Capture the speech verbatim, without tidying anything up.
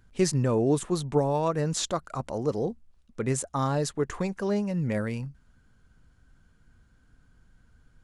His nose was broad and stuck up a little, but his eyes were twinkling and merry.